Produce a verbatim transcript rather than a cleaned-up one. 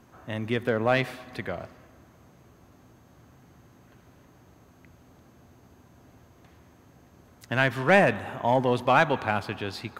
and give their life to God. And I've read all those Bible passages he